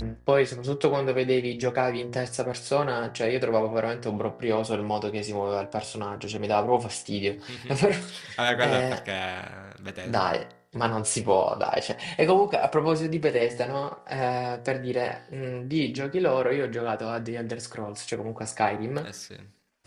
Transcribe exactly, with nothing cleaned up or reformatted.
Poi, soprattutto quando vedevi giocavi in terza persona, cioè io trovavo veramente obbrobrioso il modo che si muoveva il personaggio, cioè mi dava proprio fastidio. Però, Vabbè, quello è eh, perché Bethesda. dai, ma non si può, dai. Cioè. E comunque, a proposito di Bethesda, no? Eh, per dire, mh, di giochi loro, io ho giocato a The Elder Scrolls, cioè comunque a Skyrim. Eh sì.